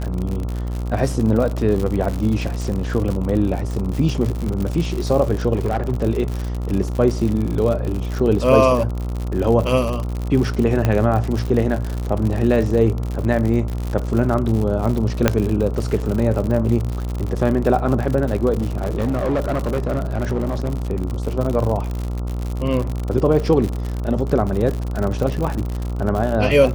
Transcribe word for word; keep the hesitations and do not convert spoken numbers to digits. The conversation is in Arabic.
يعني احس ان الوقت ما بيعديش، احس ان الشغل ممل، احس ان مفيش مفيش اثاره في الشغل كده. عارف انت الايه السبايسي اللي هو الشغل السبايسي آه. ده اللي هو آه. في مشكله هنا يا جماعه، في مشكله هنا، طب نحلها ازاي، طب نعمل ايه، طب فلان عنده عنده مشكله في التاسك الفلانيه، طب نعمل ايه، انت فاهم انت. لا انا بحب انا الاجواء دي، لان اقول لك انا طبيعتي انا انا شغلي انا اصلا في المستشفى انا جراح، امم فدي طبيعه شغلي. انا في اوضه العمليات انا ما بشتغلش لوحدي، انا معايا أيوة.